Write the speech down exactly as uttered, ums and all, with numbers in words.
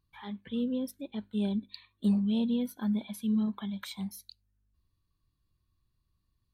had previously appeared in various other Asimov collections.